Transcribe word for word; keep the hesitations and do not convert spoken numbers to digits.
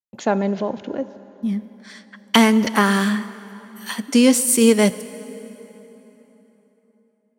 I'm involved with. Yeah. And uh, do you see that